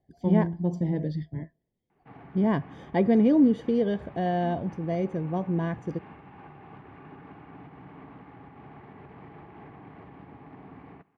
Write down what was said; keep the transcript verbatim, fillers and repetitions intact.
van ja. wat we hebben, zeg maar. Ja, ik ben heel nieuwsgierig uh, om te weten wat maakte de